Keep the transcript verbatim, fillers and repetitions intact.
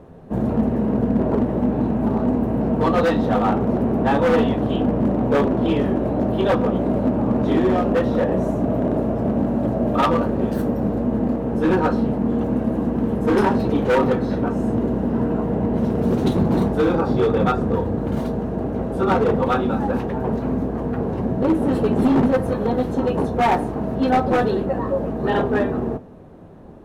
この電車は名古屋行き特急きのこりじゅうよん列車です。まもなく鶴橋鶴橋に到着します。鶴橋を出ますと津まで止まりません。 This is the Kintetsu Limited Express, Hinokori, number